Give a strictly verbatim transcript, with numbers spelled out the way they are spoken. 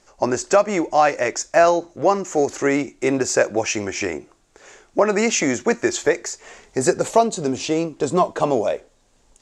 on this W I X L one forty-three Indeset washing machine. One of the issues with this fix is that the front of the machine does not come away.